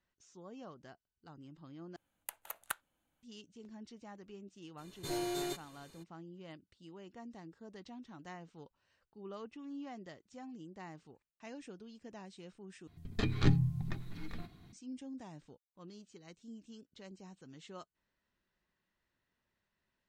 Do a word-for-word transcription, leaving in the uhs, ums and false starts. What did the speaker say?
所有的老年朋友呢？健康之家的编辑王志梅采访了东方医院脾胃肝胆科的张敞大夫、鼓楼中医院的江林大夫，还有首都医科大学附属新中大夫，我们一起来听一听专家怎么说。